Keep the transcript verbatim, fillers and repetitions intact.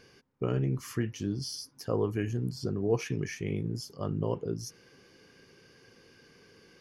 Burning fridges, televisions and washing machines are not as